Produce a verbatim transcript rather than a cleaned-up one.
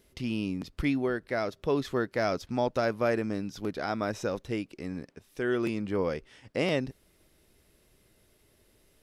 proteins, pre-workouts, post-workouts, multivitamins, which I myself take and thoroughly enjoy. And